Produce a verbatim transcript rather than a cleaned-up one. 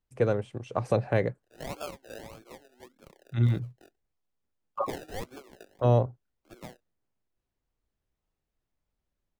كده مش مش احسن حاجه. امم. اه.